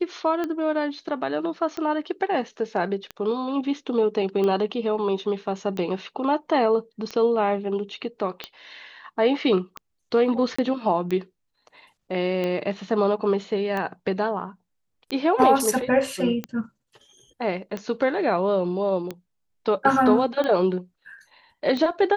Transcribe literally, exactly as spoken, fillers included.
E fora do meu horário de trabalho, eu não faço nada que presta, sabe? Tipo, eu não invisto meu tempo em nada que realmente me faça bem. Eu fico na tela do celular, vendo o TikTok. Aí, enfim, tô em busca de um hobby. É, essa semana eu comecei a pedalar. E realmente me Nossa, fez bem. perfeito. É, é super legal, amo, amo. Tô- estou Aham. adorando. Eu já pedalei